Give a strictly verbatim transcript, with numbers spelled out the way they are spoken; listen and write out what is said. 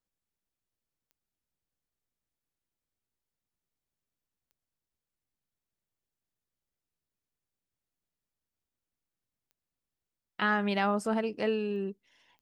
Ah, mira, vos sos el, el,